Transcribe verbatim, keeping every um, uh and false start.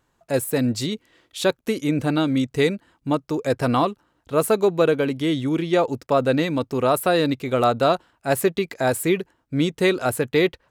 ಎಸ್ಎನ್ಜಿ, ಶಕ್ತಿ ಇಂಧನ ಮೀಥೇನ್ ಮತ್ತು ethanol, ರಸಗೊಬ್ಬರಗಳಿಗೆ urea ಉತ್ಪಾದನೆ ಮತ್ತು ರಾಸಾಯನಿಕಗಳಾದ ಅಸೆಟಿಕ್ ಆಸಿಡ್, ಮೀಥೈಲ್ ಅಸೆಟೇಟ್